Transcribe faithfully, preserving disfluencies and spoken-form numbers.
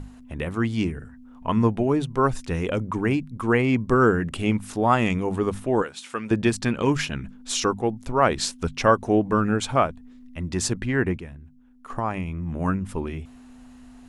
And every year, on the boy's birthday, a great gray bird came flying over the forest from the distant ocean, circled thrice the charcoal burner's hut, and disappeared again, crying mournfully.